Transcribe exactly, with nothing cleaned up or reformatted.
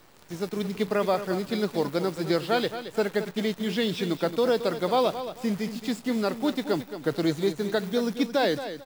И сотрудники правоохранительных органов задержали сорокапятилетнюю женщину, которая торговала синтетическим наркотиком, который известен как белый китаец.